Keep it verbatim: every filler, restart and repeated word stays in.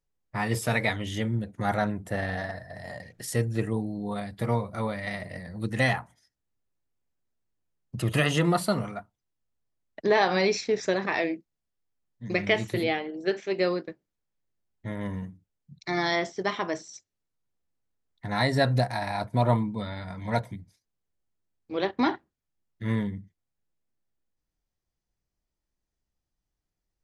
انا لسه راجع من الجيم، اتمرنت آه، صدر وترو او آه، ودراع. انت بتروح الجيم اصلا ولا لا؟ لا، ماليش فيه بصراحة قوي. مم، ليكي بكسل في. يعني بالذات في الجو ده. مم. انا السباحة بس. انا عايز ابدا آه، اتمرن ب- آه، ملاكمه. ملاكمة. مم.